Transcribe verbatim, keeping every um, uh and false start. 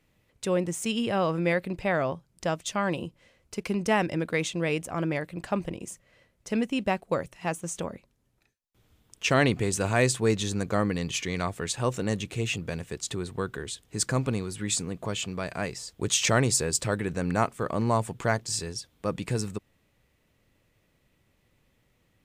joined the C E O of American Apparel, Dov Charney, to condemn immigration raids on American companies. Timothy Beckworth has the story. Charney pays the highest wages in the garment industry and offers health and education benefits to his workers. His company was recently questioned by ICE, which Charney says targeted them not for unlawful practices, but because of the